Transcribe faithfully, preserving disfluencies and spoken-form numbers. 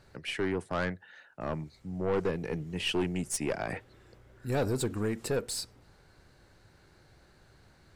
I'm sure you'll find um, more than initially meets the eye. Yeah, those are great tips.